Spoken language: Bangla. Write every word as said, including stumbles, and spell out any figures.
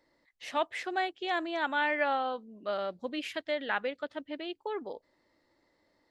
সব সময় কি আমি আমার আহ, আহ, ভবিষ্যতের লাভের কথা ভেবেই করব?